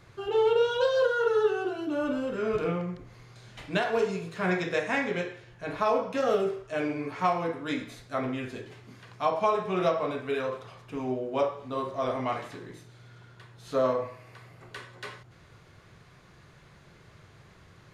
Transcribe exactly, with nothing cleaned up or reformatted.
And that way you can kind of get the hang of it and how it goes and how it reads on the music. I'll probably put it up on this video to what those other harmonic series. So